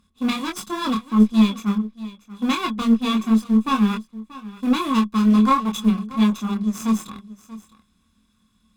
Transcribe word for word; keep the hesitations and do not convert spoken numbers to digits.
He may have stolen it from Pietro. He may have been Pietro's confederate. He may have been the go-between Pietro and his sister.